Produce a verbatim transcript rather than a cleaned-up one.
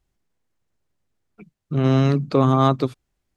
हम्म तो हाँ तो